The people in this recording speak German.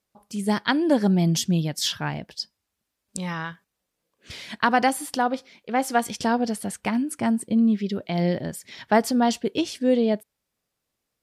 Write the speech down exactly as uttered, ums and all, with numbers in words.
dieser andere Mensch mir jetzt schreibt. Ja. Aber das ist, glaube ich, weißt du was, ich glaube, dass das ganz, ganz individuell ist. Weil zum Beispiel, ich würde jetzt